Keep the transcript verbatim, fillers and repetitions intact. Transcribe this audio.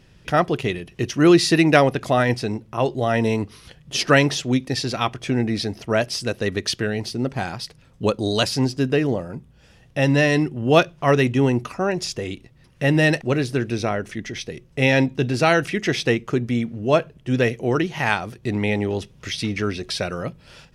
complicated. It's really sitting down with the clients and outlining strengths, weaknesses, opportunities, and threats that they've experienced in the past. What lessons did they learn? And then what are they doing current state? And then what is their desired future state? And the desired future state could be what do they already have in manuals, procedures, et cetera,